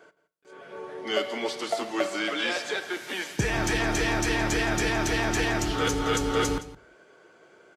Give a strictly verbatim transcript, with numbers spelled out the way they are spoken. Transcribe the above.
Я думал, что с тобой заявились. Это пиздец.